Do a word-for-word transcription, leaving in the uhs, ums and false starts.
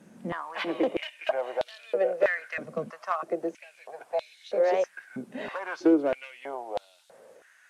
No, it would have been very difficult to talk and discuss it with Paige. Right. Later, Susan, I know you uh,